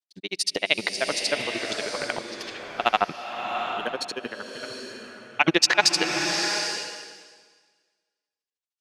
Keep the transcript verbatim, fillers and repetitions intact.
Be staying because that was several years ago now. Um, You guys sit here. I'm disgusted.